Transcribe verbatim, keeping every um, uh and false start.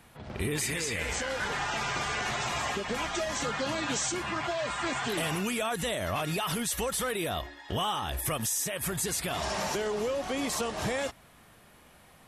is here. The Broncos are going to Super Bowl fifty. And we are there on Yahoo Sports Radio, live from San Francisco. There will be some Panthers.